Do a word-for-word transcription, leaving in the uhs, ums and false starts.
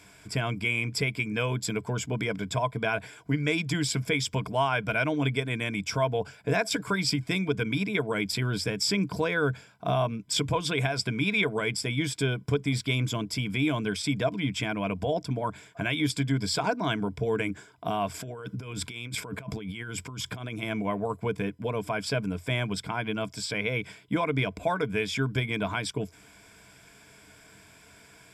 Town game, taking notes, and of course we'll be able to talk about it. We may do some Facebook Live, but I don't want to get in any trouble. And that's a crazy thing with the media rights here is that Sinclair um, supposedly has the media rights. They used to put these games on T V on their C W channel out of Baltimore, and I used to do the sideline reporting uh, for those games for a couple of years. Bruce Cunningham, who I work with at one oh five point seven The Fan, was kind enough to say, hey, you ought to be a part of this. You're big into high school